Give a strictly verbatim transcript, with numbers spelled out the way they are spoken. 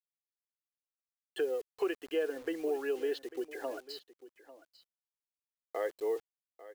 to put it together and be more realistic with your hunts. All right, Tori. All right.